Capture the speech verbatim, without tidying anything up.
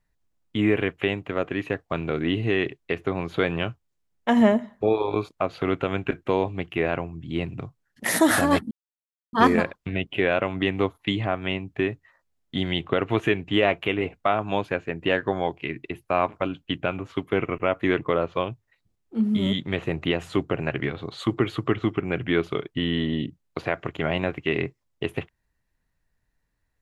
Y de repente, Patricia, cuando dije esto es un sueño, Ajá. todos, absolutamente todos me quedaron viendo. O sea, me, queda- me quedaron viendo fijamente y mi cuerpo sentía aquel espasmo, o sea, sentía como que estaba palpitando súper rápido el corazón Ujú. y me sentía súper nervioso, súper, súper, súper nervioso. Y, o sea, porque imagínate que este